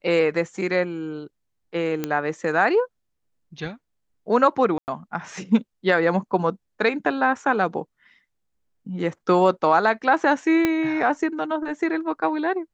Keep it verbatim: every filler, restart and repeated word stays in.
eh, decir el, el abecedario ¿Ya? uno por uno, así. Y habíamos como treinta en la sala, po. Y estuvo toda la clase así haciéndonos decir el vocabulario.